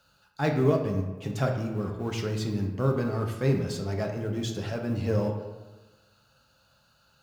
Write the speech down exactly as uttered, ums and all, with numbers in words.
I grew up in Kentucky where horse racing and bourbon are famous, and I got introduced to Heaven Hill